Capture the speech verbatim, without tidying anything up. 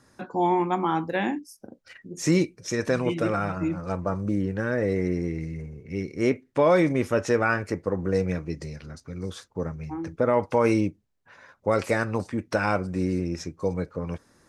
con la madre? Sì, si è tenuta Figli così. la, la bambina e, e- e poi mi faceva anche problemi a vederla, quello sicuramente. Ah. Però poi qualche anno più tardi, siccome conoscevo